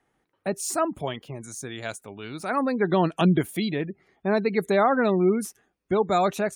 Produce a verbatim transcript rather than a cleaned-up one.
At some point, Kansas City has to lose. I don't think they're going undefeated. And I think if they are going to lose, Bill Belichick's